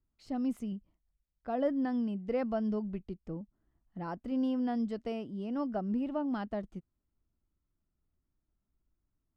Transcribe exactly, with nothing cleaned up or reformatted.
ಕ್ಷಮಿಸಿ, ಕಳೆದ್ ನಂಗ್ ನಿದ್ರೆ ಬಂದೋಗ್ಬಿಟ್ಟಿತ್ತು. ರಾತ್ರಿ ನೀವ್ ನನ್ ಜೊತೆ ಏನೋ ಗಂಭೀರ್ವಾಗ್ ಮಾತಾಡ್ತಿದ್ರಿ.